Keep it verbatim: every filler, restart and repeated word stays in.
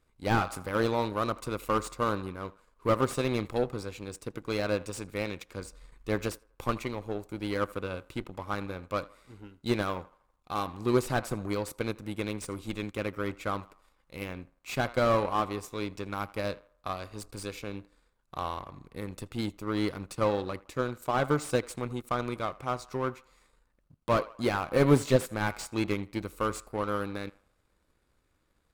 Yeah, it's a very long run up to the first turn, you know. Whoever's sitting in pole position is typically at a disadvantage because they're just punching a hole through the air for the people behind them. But, mm-hmm. you know, um, Lewis had some wheel spin at the beginning, so he didn't get a great jump. And Checo obviously did not get uh, his position um, into P three until like turn five or six when he finally got past George. But yeah, it was just Max leading through the first corner, and then